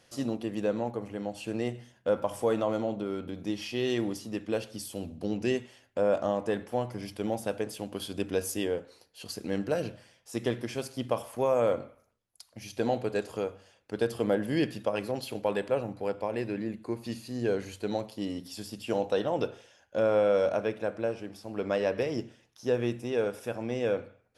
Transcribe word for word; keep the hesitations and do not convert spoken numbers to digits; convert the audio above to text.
Aussi, donc évidemment, comme je l'ai mentionné, euh, parfois énormément de, de déchets ou aussi des plages qui sont bondées euh, à un tel point que justement, c'est à peine si on peut se déplacer euh, sur cette même plage. C'est quelque chose qui parfois, euh, justement, peut être, euh, peut être mal vu. Et puis par exemple, si on parle des plages, on pourrait parler de l'île Koh Phi Phi, euh, justement, qui, qui se situe en Thaïlande, euh, avec la plage, il me semble, Maya Bay, qui avait été euh, fermée. euh,